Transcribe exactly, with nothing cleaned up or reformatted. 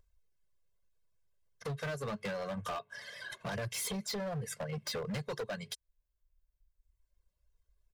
トイプラズマっていうのはなんか、あれは寄生虫なんですかね、一応。猫とかに